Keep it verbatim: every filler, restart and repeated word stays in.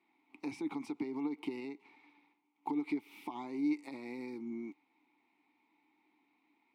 essere consapevole che quello che fai è